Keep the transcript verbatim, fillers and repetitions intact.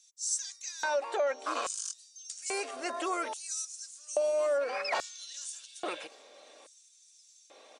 Suck out, turkey! Take the turkey off the floor! Turkey.